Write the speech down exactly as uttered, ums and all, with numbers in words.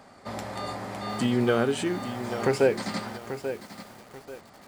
Do you know how to shoot? Press X. Press X.